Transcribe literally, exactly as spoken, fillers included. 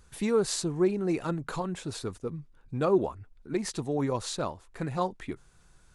If you are serenely unconscious of them, no one, least of all yourself, can help you.